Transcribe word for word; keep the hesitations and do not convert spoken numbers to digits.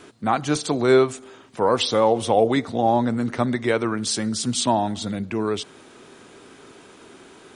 Not just to live for ourselves all week long and then come together and sing some songs and endure us.